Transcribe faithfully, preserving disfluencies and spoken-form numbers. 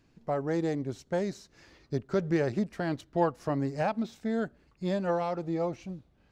by radiating to space. It could be a heat transport from the atmosphere in or out of the ocean.